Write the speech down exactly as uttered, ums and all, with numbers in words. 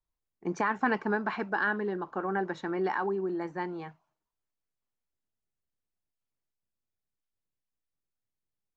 انت عارفة انا كمان بحب اعمل المكرونة البشاميل قوي واللازانيا.